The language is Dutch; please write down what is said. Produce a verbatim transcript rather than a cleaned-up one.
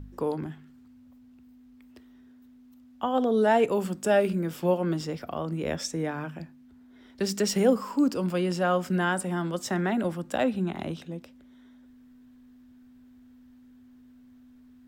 komen. Allerlei overtuigingen vormen zich al in die eerste jaren. Dus het is heel goed om van jezelf na te gaan, wat zijn mijn overtuigingen eigenlijk?